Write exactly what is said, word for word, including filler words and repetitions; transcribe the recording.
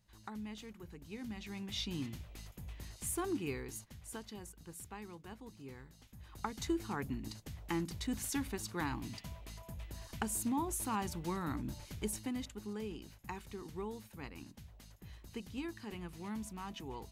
are measured with a gear measuring machine. Some gears, such as the spiral bevel gear, are tooth hardened and tooth surface ground. A small size worm is finished with lathe after roll threading. The gear cutting of worm's module